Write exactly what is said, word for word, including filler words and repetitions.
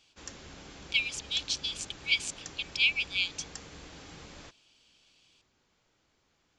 There is much less risk in Dairyland.